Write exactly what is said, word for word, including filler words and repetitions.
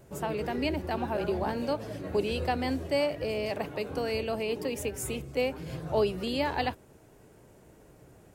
También estamos averiguando jurídicamente eh, respecto de los hechos y si existe hoy día a las